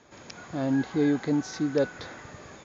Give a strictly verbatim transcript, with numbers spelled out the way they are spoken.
and here you can see that